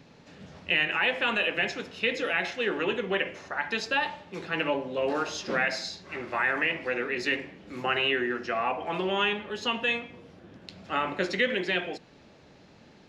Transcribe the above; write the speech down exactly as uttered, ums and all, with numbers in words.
And I have found that events with kids are actually a really good way to practice that in kind of a lower stress environment where there isn't money or your job on the line or something. Um, because to give an example,